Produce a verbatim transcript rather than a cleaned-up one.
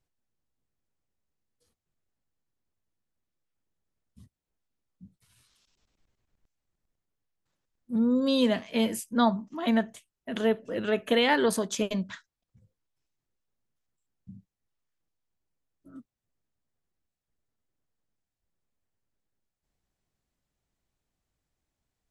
Mira, es, no, imagínate, re- recrea los ochenta.